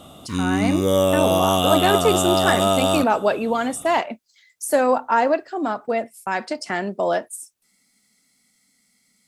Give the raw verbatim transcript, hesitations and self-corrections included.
time. No. No, like I would take some time thinking about what you want to say. So I would come up with five to ten bullets